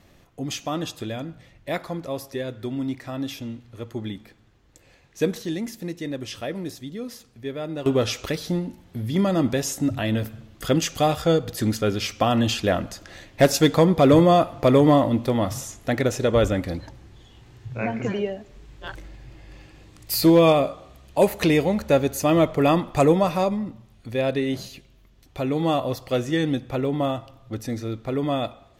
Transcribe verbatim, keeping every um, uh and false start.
um Spanisch zu lernen. Er kommt aus der Dominikanischen Republik. Sämtliche Links findet ihr in der Beschreibung des Videos. Wir werden darüber sprechen, wie man am besten eine Fremdsprache bzw. Spanisch lernt. Herzlich willkommen Paloma, Paloma und Thomas. Danke, dass ihr dabei sein könnt. Danke, Danke dir. Zur Aufklärung, da wir zweimal Paloma haben, werde ich Paloma aus Brasilien mit Paloma bzw. Paloma